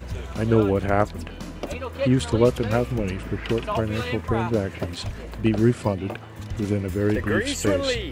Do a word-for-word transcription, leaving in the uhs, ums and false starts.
I know what happened. He used to let them have money for short financial transactions to be refunded within a very brief space.